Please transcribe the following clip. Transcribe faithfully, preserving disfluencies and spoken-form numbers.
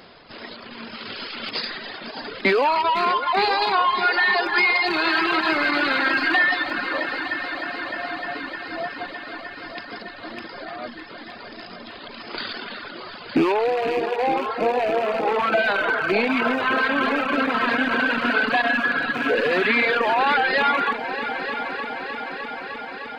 يوفون بالنذر يوفون بالنذر